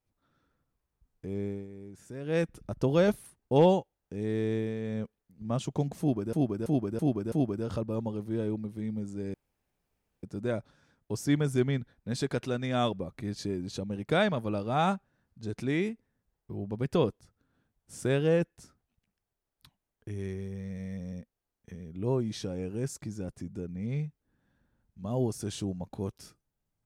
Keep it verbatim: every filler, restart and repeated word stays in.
סרט הטורף, או משהו קונג פו, בדרך כלל ביום הרביעי היו מביאים איזה, אתה יודע, עושים איזה מין נשק קטלני ארבע, כי יש אמריקאים, אבל הרע, ג'ט לי, הוא בביתות. סרט, לא איש הארס, כי זה עתידני, מה הוא עושה שהוא מכות?